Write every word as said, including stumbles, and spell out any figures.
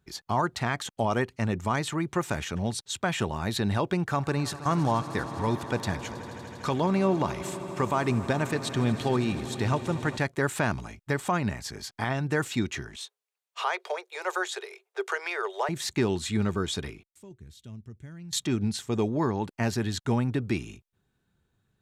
Our tax, audit, and advisory professionals specialize in helping companies unlock their growth potential. Colonial Life, providing benefits to employees to help them protect their family, their finances, and their futures. High Point University, the premier life skills university, focused on preparing students for the world as it is going to be.